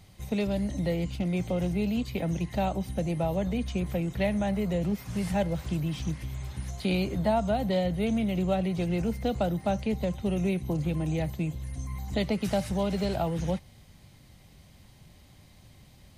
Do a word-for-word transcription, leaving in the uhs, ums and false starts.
سلیوان د یکشنبه په ورځ ویلي چې امریکا اوس په دې باور دی چې په یوکرين باندې د روس ضد هر وخت دی شي چې دا به د دویمې نړیوالې جګړې وروسته په اروپا کې تر ټولو لوی پوځي عملیات وي. ټکی تاسو غوړېدل او زغوت